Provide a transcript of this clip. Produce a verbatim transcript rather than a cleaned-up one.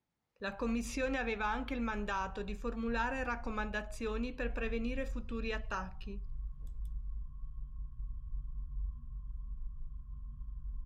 La Commissione aveva anche il mandato di formulare raccomandazioni per prevenire futuri attacchi.